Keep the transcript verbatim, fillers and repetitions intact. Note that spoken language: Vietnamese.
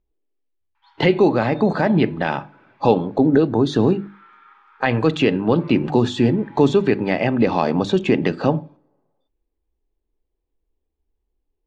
Thấy cô gái cũng khá niềm nở, Hùng cũng đỡ bối rối. Anh có chuyện muốn tìm cô Xuyến, cô giúp việc nhà em để hỏi một số chuyện được không?